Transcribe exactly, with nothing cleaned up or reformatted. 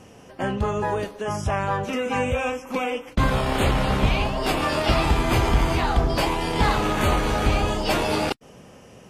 and move with the sound to the earthquake.